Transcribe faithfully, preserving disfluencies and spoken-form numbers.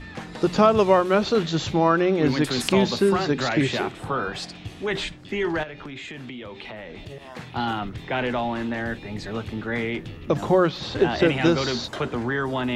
The title of our message this morning is we Excuses, the front Excuses. Drive shaft first, which theoretically should be okay. Um, got it all in there. Things are looking great. Of know. course, it's uh, anyhow, this... go to put the rear one in.